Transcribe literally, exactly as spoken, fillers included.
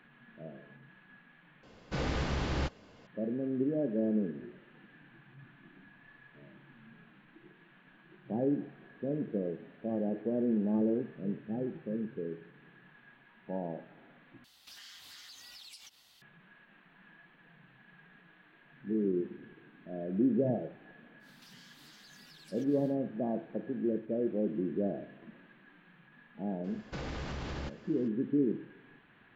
कर्मेंद्रिया जानेंगे. Five senses for acquiring knowledge and five senses for the uh, desire. Everyone has that particular type of desire, and he executes